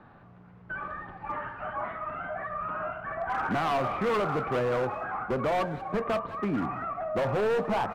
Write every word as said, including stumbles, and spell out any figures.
Now, sure of the trail, the dogs pick up speed. The whole pack